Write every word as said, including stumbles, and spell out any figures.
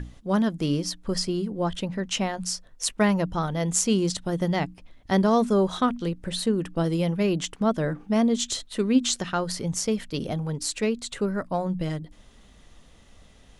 One of these, Pussy, watching her chance, sprang upon and seized by the neck, and although hotly pursued by the enraged mother, managed to reach the house in safety and went straight to her own bed.